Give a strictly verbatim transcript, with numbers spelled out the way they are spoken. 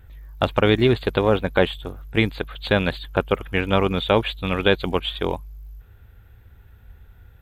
А справедливость – это важное качество, принцип, ценность, в которых международное сообщество нуждается больше всего.